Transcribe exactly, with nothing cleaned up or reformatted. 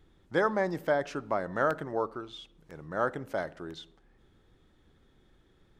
They're manufactured by American workers in American factories